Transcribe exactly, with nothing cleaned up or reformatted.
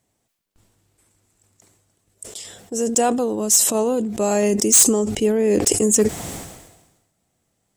The double was followed by a dismal period in the